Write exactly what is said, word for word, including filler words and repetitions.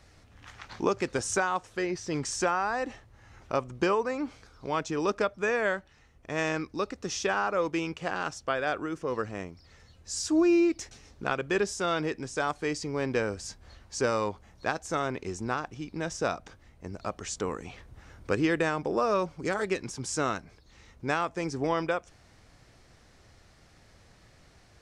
Look at the south-facing side of the building. I want you to look up there and look at the shadow being cast by that roof overhang. Sweet! Not a bit of sun hitting the south-facing windows. So that sun is not heating us up in the upper story. But here down below, we are getting some sun. Now things have warmed up.